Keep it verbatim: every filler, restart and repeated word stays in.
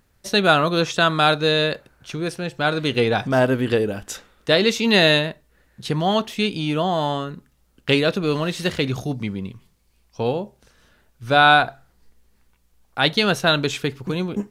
اسم برنامه گذاشتم مرد چی بود اسمش؟ مرد بی غیرت. مرد بی غیرت. دلیلش اینه که ما توی ایران غیرت رو به عنوان چیز خیلی خوب میبینیم. خب و اگه مثلا بهش فکر بکنیم